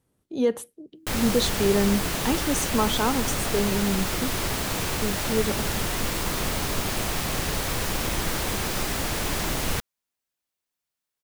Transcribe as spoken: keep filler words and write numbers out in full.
Jetzt wieder spielen. Eigentlich müsste ich mal schauen, ob es das Game irgendwie noch gibt. Für, für,